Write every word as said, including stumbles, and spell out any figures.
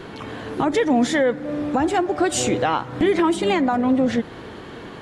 然后这种是完全不可取的。日常训练当中就是。